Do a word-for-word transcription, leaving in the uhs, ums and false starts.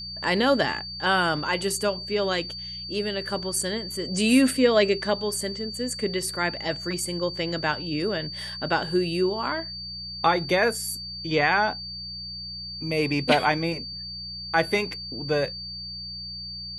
I know that. Um, I just don't feel like even a couple sentences. Do you feel like a couple sentences could describe every single thing about you and about who you are? I guess, yeah, maybe. But I mean, I think the